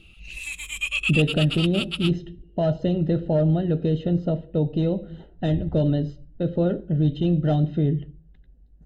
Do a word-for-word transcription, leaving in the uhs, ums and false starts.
They continue east, passing the former locations of Tokyo and Gomez before reaching Brownfield.